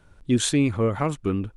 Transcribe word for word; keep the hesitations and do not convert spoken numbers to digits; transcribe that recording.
You see, her husband